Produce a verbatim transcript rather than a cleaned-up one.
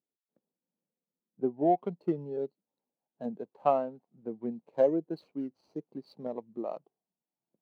The war continued, and at times the wind carried the sweet, sickly smell of blood.